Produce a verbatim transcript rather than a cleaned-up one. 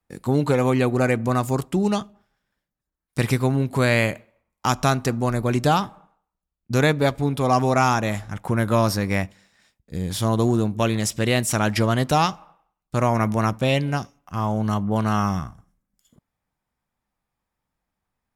comunque le voglio augurare buona fortuna, perché comunque ha tante buone qualità. Dovrebbe appunto lavorare alcune cose che eh, sono dovute un po' all'inesperienza, alla giovane età, però ha una buona penna, ha una buona